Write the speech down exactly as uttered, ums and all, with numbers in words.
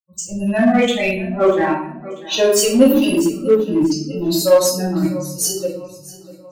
in the memory training program showed significant improvement in resource memory specifically.